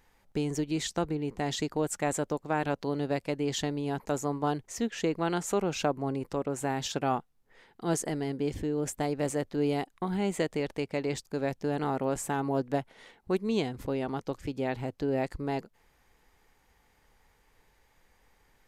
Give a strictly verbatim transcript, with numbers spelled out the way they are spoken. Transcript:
Pénzügyi stabilitási kockázatok várható növekedése miatt azonban szükség van a szorosabb monitorozásra. Az em en bé főosztály vezetője a helyzetértékelést követően arról számolt be, hogy milyen folyamatok figyelhetőek meg.